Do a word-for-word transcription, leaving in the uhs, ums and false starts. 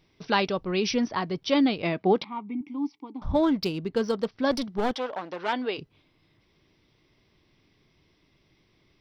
Flight operations at the Chennai airport have been closed for the whole day because of the flooded water on the runway.